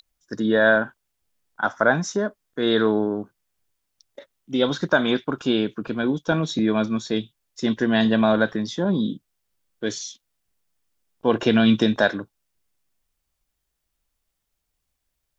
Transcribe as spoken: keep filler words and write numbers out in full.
sería a Francia, pero digamos que también es porque, porque me gustan los idiomas, no sé, siempre me han llamado la atención y pues, ¿por qué no intentarlo?